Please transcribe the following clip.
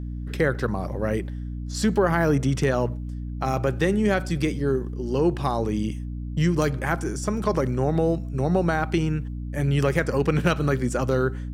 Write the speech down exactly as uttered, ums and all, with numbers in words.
character model, right? Super highly detailed. Uh, but then you have to get your low poly. You like have to something called like normal normal mapping, and you like have to open it up in like these other